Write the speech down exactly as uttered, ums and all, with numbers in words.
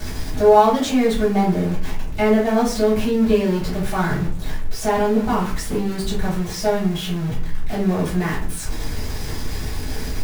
Though all the chairs were mended, Annabella still came daily to the farm, sat on the box they used to cover the sewing machine, and wove mats.